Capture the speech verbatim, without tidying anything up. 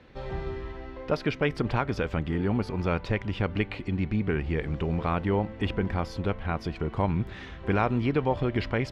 Das Gespräch zum Tagesevangelium ist unser täglicher Blick in die Bibel hier im Domradio. Ich bin Carsten Döpp, herzlich willkommen. Wir laden jede Woche Gesprächspartner